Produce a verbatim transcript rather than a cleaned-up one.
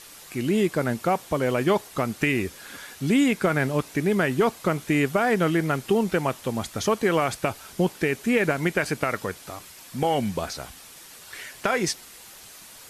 Liikanen kappaleella Jokkantii. Liikanen otti nimen Jokkantii Väinölinnan tuntemattomasta sotilaasta, mutta ei tiedä mitä se tarkoittaa. Mombasa. Tais...